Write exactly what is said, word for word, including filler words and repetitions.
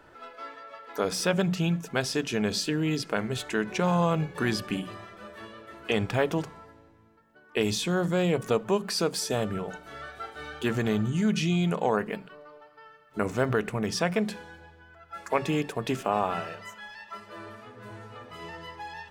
The seventeenth message in a series by Mister John Grisby, entitled A Survey of the Books of Samuel, given in Eugene, Oregon, November twenty-second, twenty twenty-five.